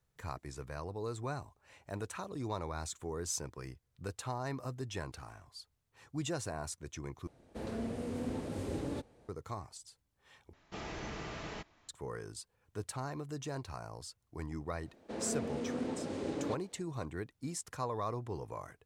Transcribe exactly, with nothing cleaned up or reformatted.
Copies available as well, and the title you want to ask for is simply The Time of the Gentiles. We just ask that you include for the costs. For is The Time of the Gentiles when you write Simple Treats, twenty-two hundred East Colorado Boulevard,